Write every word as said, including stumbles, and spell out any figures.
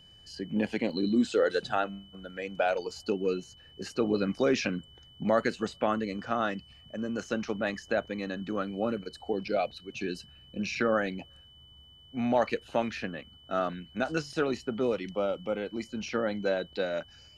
significantly looser at a time when the main battle is still was is still with inflation, markets responding in kind, and then the central bank stepping in and doing one of its core jobs, which is ensuring market functioning, um, not necessarily stability, but but at least ensuring that uh,